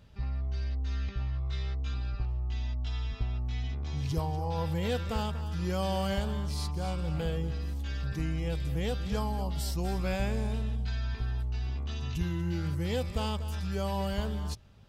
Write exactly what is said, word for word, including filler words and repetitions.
Jag vet att jag älskar mig, det vet jag så väl. Du vet att jag älskar